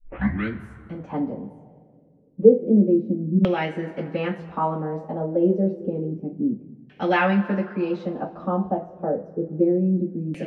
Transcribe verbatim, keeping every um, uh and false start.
roots, and tendons. This innovation utilizes advanced polymers and a laser scanning technique, allowing for the creation of complex parts with varying degrees of